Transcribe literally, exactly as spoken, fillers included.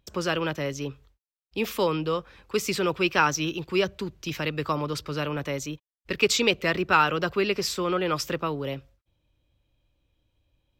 sposare una tesi. In fondo, questi sono quei casi in cui a tutti farebbe comodo sposare una tesi, perché ci mette al riparo da quelle che sono le nostre paure.